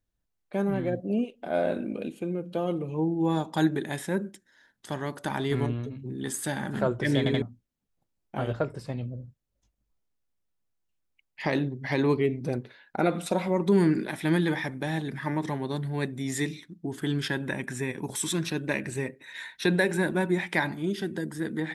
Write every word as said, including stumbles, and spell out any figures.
كان امم. عجبني آه، الفيلم بتاعه اللي هو قلب الأسد. اتفرجت عليه برضه امم. لسه من دخلت كام يوم. سينما. انا أيوة. دخلت سينما. حلو حلو جدا. أنا بصراحة برضه من الأفلام اللي بحبها لمحمد رمضان هو الديزل وفيلم شد أجزاء، وخصوصا شد أجزاء. شد أجزاء بقى بيحكي عن إيه؟ شد أجزاء